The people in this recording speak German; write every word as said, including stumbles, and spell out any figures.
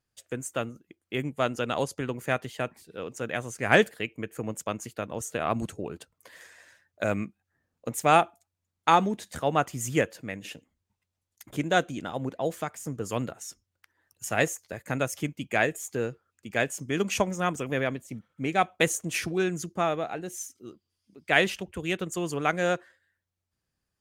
wenn's dann irgendwann seine Ausbildung fertig hat, äh, und sein erstes Gehalt kriegt, mit fünfundzwanzig dann aus der Armut holt. Ähm, und zwar, Armut traumatisiert Menschen. Kinder, die in Armut aufwachsen, besonders. Das heißt, da kann das Kind die geilste, die geilsten Bildungschancen haben. Sagen wir, wir haben jetzt die mega besten Schulen, super, aber alles äh, geil strukturiert und so, solange